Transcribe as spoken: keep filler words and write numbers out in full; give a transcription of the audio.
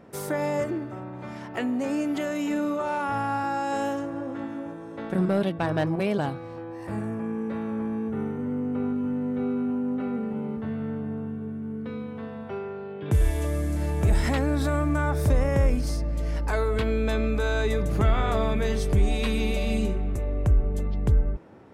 Friend, an angel you are. Promoted by Manuela. Your hands on my face, I remember you promised me